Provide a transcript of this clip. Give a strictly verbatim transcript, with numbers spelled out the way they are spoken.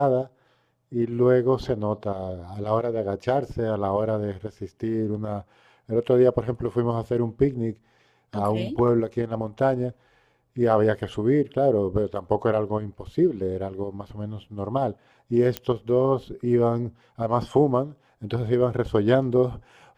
nada y luego se nota a la hora de agacharse, a la hora de resistir una... El otro día, por ejemplo, fuimos a hacer un picnic a Ok. un pueblo aquí en la montaña y había que subir, claro, pero tampoco era algo imposible, era algo más o menos normal. Y estos dos iban, además fuman, entonces iban resollando